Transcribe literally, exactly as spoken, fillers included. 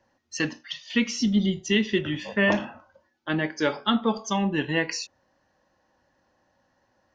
Cette flexibilité fait du fer un acteur important des réactions.